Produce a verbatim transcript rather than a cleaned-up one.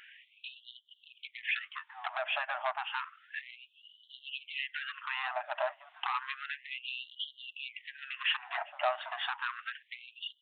ব্যবসায়ীদের হতাশা এলাকাটায়, তো আমি মনে করি সাথে আমাদের